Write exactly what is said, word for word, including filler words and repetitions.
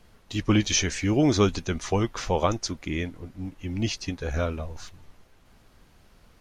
Die politische Führung sollte dem Volk voranzugehen und ihm nicht hinterherlaufen.